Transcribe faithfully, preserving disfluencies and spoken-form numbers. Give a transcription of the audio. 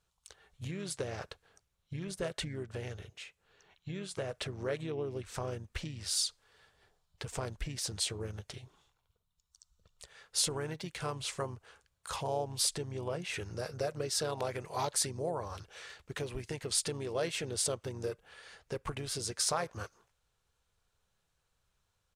Use that. Use that to your advantage. Use that to regularly find peace, to find peace and serenity. Serenity comes from calm stimulation. That that may sound like an oxymoron because we think of stimulation as something that, that produces excitement.